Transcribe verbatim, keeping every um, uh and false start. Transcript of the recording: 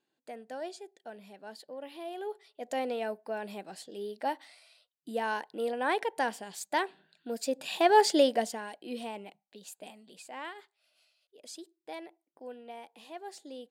Sitten toiset on hevosurheilu ja toinen joukkue on hevosliiga. Ja niillä on aika tasasta, mutta sitten hevosliiga saa yhden pisteen lisää. Ja sitten kun ne hevosliiga